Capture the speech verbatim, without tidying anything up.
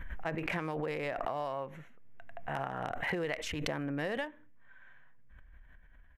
I become aware of uh, who had actually done the murder.